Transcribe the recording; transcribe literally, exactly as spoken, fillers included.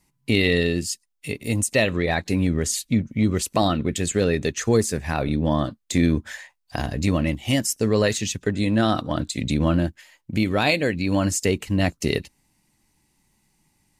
is instead of reacting, you res- you you respond, which is really the choice of how you want to. Uh, do you want to enhance the relationship or do you not want to? Do you want to be right or do you want to stay connected?